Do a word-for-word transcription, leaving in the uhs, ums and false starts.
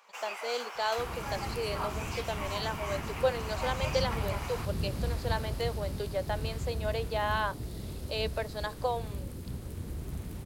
bastante delicado que está sucediendo mucho también en la juventud. Bueno, y no solamente en la juventud, porque esto no es solamente de juventud, ya también, señores, ya eh, personas con